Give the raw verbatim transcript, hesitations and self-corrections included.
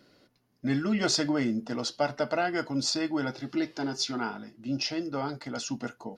Nel luglio seguente lo Sparta Praga consegue la tripletta nazionale, vincendo anche la Supercoppa.